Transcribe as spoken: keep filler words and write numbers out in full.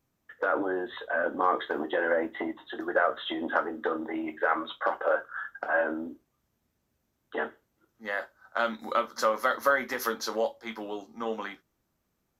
That was uh, marks that were generated sort of without students having done the exams proper. Um, yeah. Yeah. Um, so very, very different to what people will normally